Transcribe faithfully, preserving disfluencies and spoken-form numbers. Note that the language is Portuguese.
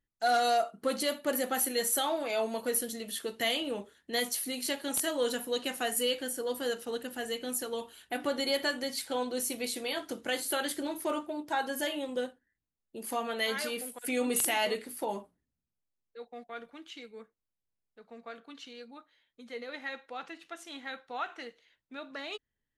Ah, podia, por exemplo, a seleção é uma coleção de livros que eu tenho. Netflix já cancelou, já falou que ia fazer, cancelou, fa- falou que ia fazer, cancelou. Eu poderia estar dedicando esse investimento para histórias que não foram contadas ainda, em forma, né, Ah, eu de concordo filme, série, o contigo. que for. Eu concordo contigo. Eu concordo contigo. Entendeu? E Harry Potter, tipo assim, Harry Potter, meu bem.